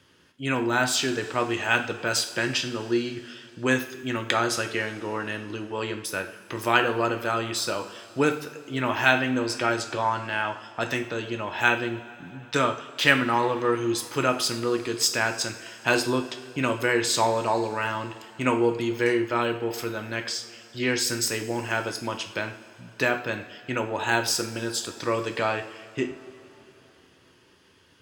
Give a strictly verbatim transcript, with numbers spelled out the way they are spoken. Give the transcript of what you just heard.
you know, last year they probably had the best bench in the league with, you know, guys like Aaron Gordon and Lou Williams that provide a lot of value. So with, you know, having those guys gone now, I think that, you know, having the Cameron Oliver, who's put up some really good stats and has looked, you know, very solid all around, you know, will be very valuable for them next year, since they won't have as much bench depth and, you know, will have some minutes to throw the guy hit